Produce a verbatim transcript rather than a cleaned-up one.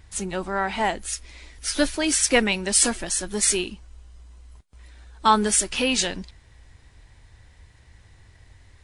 passing over our heads, swiftly skimming the surface of the sea. On this occasion,